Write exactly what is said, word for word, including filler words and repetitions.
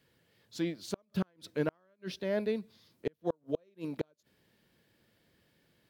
See, sometimes in our understanding, if we're waiting, God's